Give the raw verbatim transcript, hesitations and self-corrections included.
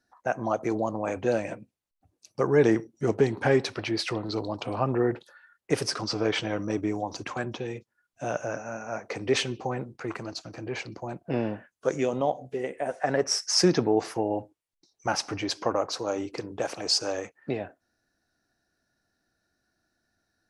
that might be one way of doing it. But really, you're being paid to produce drawings of one to one hundred. If it's a conservation area, maybe one to twenty, uh, a condition point, pre-commencement condition point. Mm. But you're not being, and it's suitable for mass-produced products where you can definitely say, yeah,